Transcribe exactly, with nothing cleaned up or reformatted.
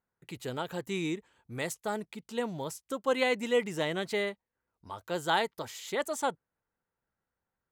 किचनाखातीर मेस्तान कितले मस्त पर्याय दिले डिझायनाचे! म्हाका जाय तश्शेच आसात.